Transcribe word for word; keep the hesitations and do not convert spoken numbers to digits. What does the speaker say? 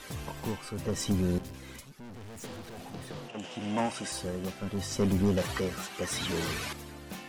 course audacieuse, il dressa tout à coup sur quelque immense seuil afin de saluer la terre spacieuse.